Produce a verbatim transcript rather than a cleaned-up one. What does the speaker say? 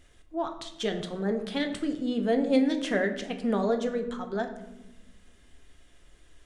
What, gentlemen, can't we even in the church acknowledge a republic?